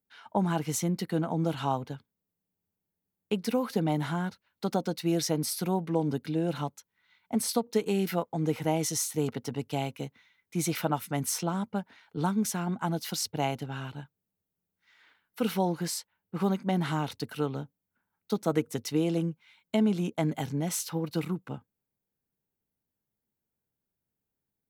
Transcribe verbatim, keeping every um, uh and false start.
om haar gezin te kunnen onderhouden. Ik droogde mijn haar totdat het weer zijn stroblonde kleur had en stopte even om de grijze strepen te bekijken die zich vanaf mijn slapen langzaam aan het verspreiden waren. Vervolgens begon ik mijn haar te krullen, totdat ik de tweeling Emily en Ernest hoorde roepen.